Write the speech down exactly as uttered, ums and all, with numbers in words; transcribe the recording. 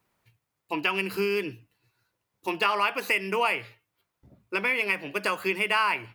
ผมจะเอาเงินคืน ผมจะเอา ร้อยเปอร์เซ็นต์ ด้วย แล้วไม่ว่ายังไงผมก็จะเอาคืนให้ได้